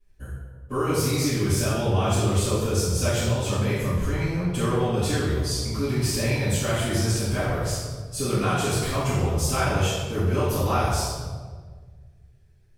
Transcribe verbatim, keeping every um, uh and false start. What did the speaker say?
Burrow's easy-to-assemble modular sofas and sectionals are made from premium, durable materials, including stain and scratch-resistant fabrics. So they're not just comfortable and stylish, they're built to last.